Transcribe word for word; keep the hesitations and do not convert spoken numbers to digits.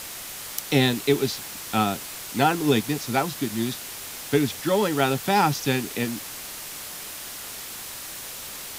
and it was uh, non-malignant, so that was good news. But it was growing rather fast, and, and